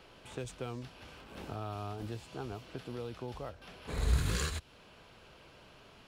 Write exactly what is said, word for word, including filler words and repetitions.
system, uh, and just, I don't know, just a really cool car.